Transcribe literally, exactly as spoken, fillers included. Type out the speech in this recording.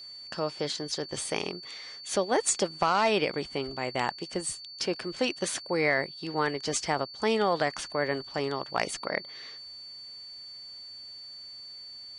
coefficients are the same. So let's divide everything by that, because to complete the square, you want to just have a plain old x squared and a plain old y squared.